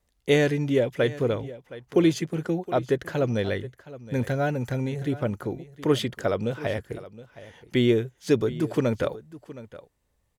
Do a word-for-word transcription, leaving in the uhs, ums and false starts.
Air India फ्लाइटफोराव पलिसिफोरखौ update खालामनायलाय नोंथाङा नोंथांनि रिफान्डखौ proceed खालामनो हायाखै। बेयो जोबोद दुखुनांथाव।